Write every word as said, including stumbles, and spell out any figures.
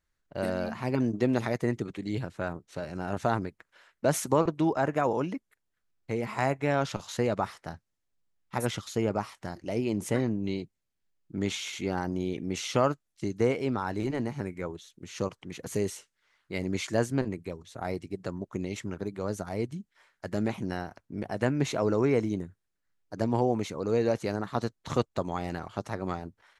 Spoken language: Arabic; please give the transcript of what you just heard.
آه، حاجه من ضمن الحاجات اللي انت بتقوليها، فاهم؟ فانا انا فاهمك. بس برضو ارجع واقول لك، هي حاجه شخصيه بحته. حاجه شخصيه بحته لاي انسان، ان مش يعني مش شرط دائم علينا ان احنا نتجوز، مش شرط، مش اساسي. يعني مش لازم نتجوز، عادي جدا ممكن نعيش من غير الجواز عادي. ادام احنا ادام مش اولويه لينا. ادام هو مش اولويه دلوقتي، يعني انا حاطط خطه معينه او حاطط حاجه معينه،